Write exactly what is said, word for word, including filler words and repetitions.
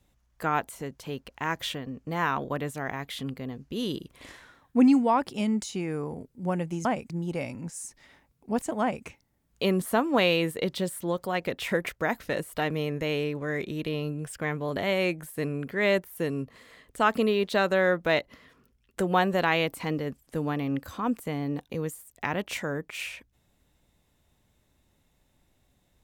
got to take action now. What is our action going to be? When you walk into one of these like meetings, what's it like? In some ways, it just looked like a church breakfast. I mean, they were eating scrambled eggs and grits and talking to each other. But the one that I attended, the one in Compton, it was at a church.